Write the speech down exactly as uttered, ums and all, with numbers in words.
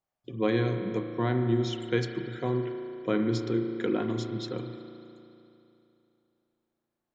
via the Prime News Facebook account by Mister Galanos himself.